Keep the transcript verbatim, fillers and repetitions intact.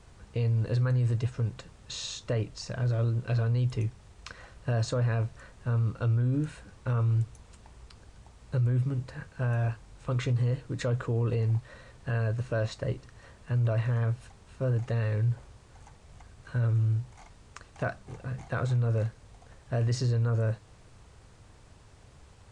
in as many of the different states as I, as I need to. Uh, so I have um, a move, um, a movement uh, function here, which I call in uh, the first state, and I have further down um, that uh, that was another. Uh, this is another